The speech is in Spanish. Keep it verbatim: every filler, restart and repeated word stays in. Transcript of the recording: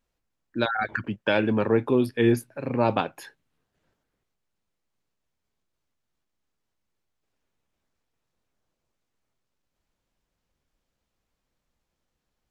La capital de Marruecos es Rabat.